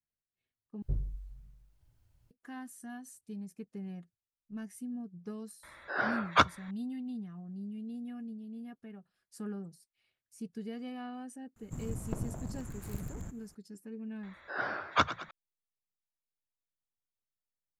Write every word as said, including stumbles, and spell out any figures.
Como casas, tienes que tener máximo dos niños, o sea, niño y niña, o niño y niño, niña y niña, pero solo dos. Si tú ya llegabas a, te- eh, sí, sí escuchaste, ¿cierto? ¿Lo escuchaste alguna vez?